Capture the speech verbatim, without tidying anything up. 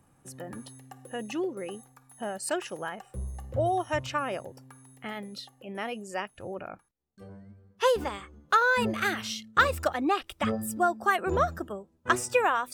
husband, her jewelry, her social life, or her child, and in that exact order. Hey there, I'm Ash. I've got a neck that's, well, quite remarkable. Us giraffes